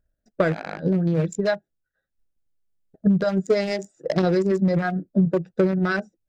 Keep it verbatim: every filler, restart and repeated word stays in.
para la universidad. Entonces, a veces me dan un poquito de más